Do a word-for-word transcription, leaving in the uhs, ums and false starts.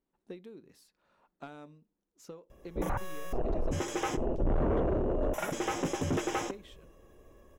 they do this. Um, so immediately, yes, it is a education.